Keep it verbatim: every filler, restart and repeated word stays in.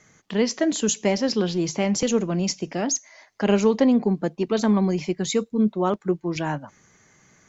Resten suspeses les llicències urbanístiques que resulten incompatibles amb la modificació puntual proposada.